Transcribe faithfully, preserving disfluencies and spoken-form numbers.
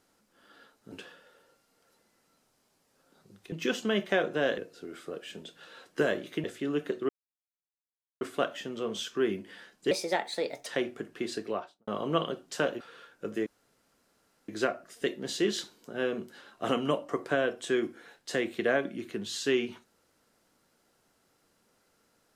and, and just make out there the reflections. There, you can, if you look at the reflections on screen, this, this is actually a tapered piece of glass. Now, I'm not telling of the exact thicknesses, um, and I'm not prepared to take it out. You can see